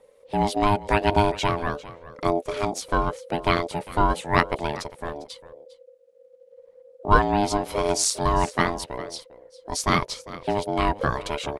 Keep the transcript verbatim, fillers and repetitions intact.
He was made Brigadier General, and henceforth began to forge rapidly to the front. One reason for his slow advancement was that he was no politician.